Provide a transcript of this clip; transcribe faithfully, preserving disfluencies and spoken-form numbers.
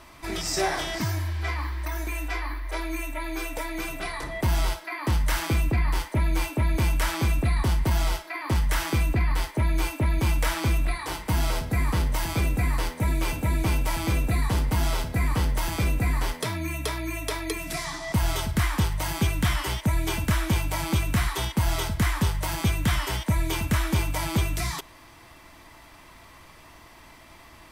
Sex.